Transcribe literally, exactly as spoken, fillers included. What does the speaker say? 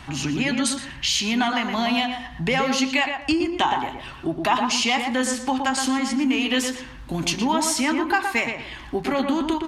Estados Unidos, China, Alemanha, Bélgica e Itália. O carro-chefe das exportações mineiras continua sendo o café. O produto